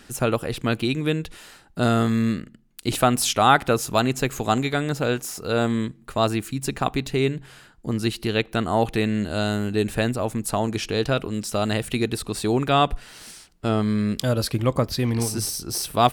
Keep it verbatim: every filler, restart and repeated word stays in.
ist halt auch echt mal Gegenwind. Ähm, ich fand es stark, dass Wanizek vorangegangen ist als ähm, quasi Vizekapitän und sich direkt dann auch den, äh, den Fans auf den Zaun gestellt hat und es da eine heftige Diskussion gab. Ähm, ja, das ging locker zehn Minuten. Es, ist, es war